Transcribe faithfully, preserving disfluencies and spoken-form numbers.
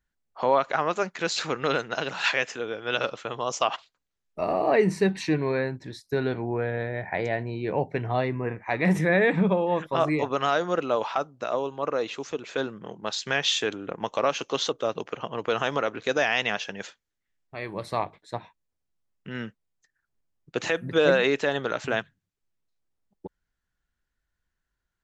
هو عامة كريستوفر نولان اغلب الحاجات اللي بيعملها فاهمها صح. اه انسبشن وانترستيلر ويعني اوبنهايمر حاجات فاهم هو اه فظيع. اوبنهايمر، لو حد اول مرة يشوف الفيلم وما سمعش ال... ما قراش القصة بتاعت أوبنها- اوبنهايمر قبل كده يعاني عشان يفهم. هيبقى صعب صح. امم بتحب بتحب ايه تاني من الافلام؟